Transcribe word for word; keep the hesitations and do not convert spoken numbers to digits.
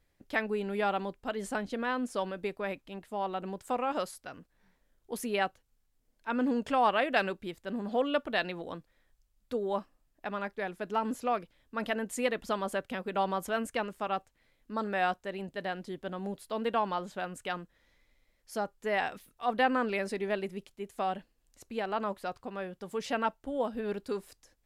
kan gå in och göra mot Paris Saint-Germain som B K Häcken kvalade mot förra hösten. Och se att ja, men hon klarar ju den uppgiften, hon håller på den nivån. Då är man aktuell för ett landslag. Man kan inte se det på samma sätt kanske i damallsvenskan för att man möter inte den typen av motstånd i damallsvenskan. Så att eh, av den anledningen så är det väldigt viktigt för spelarna också att komma ut och få känna på hur tufft